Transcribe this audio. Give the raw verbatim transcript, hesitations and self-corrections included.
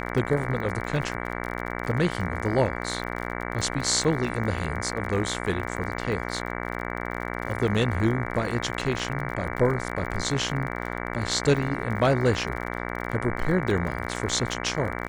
The government of the country, the making of the laws, must be solely in the hands of those fitted for the task, of the men who, by education, by birth, by position, by study, and by leisure, have prepared their minds for such a charge.